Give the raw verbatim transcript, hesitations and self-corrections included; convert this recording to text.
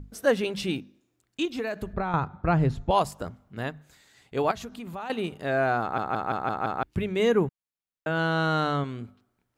Antes da gente ir direto para a resposta, né, eu acho que vale, uh, a, a, a, a, primeiro, uh,